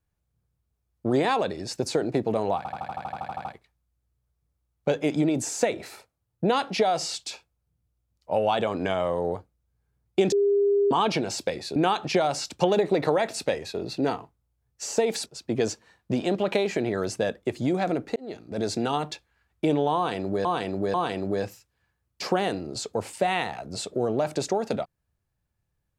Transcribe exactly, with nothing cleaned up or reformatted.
realities that certain people don't like. But it, you need safe, not just, oh, I don't know, homogenous spaces, not just politically correct spaces, no. Safe space, because the implication here is that if you have an opinion that is not in line with, line with, line with trends or fads or leftist orthodoxy,